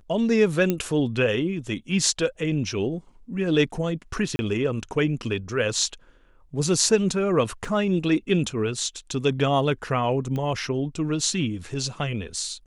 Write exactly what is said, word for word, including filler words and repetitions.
On the eventful day, the Easter angel, really quite prettily and quaintly dressed, was a centre of kindly interest to the gala crowd marshalled to receive His Highness.